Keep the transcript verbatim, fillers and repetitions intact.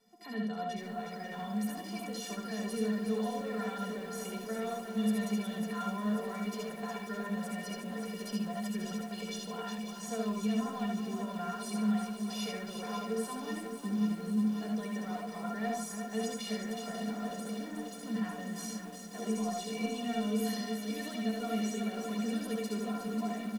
kind of dodgy or like right home. Because I take the shortcut, it's either go all the way around and go to Safe Road, and it's going to take me like an hour, or I could take the back road, and it's going to take me like fifteen minutes, but it's like pitch black. So, you know how on Google Maps, you can like share the route with someone, mm-hmm. and like the route progress. I just like shared it with a friend, and I was like, what happens? At least watch me, you know, you could like definitely sleep at a point, because it was like two o'clock in the morning.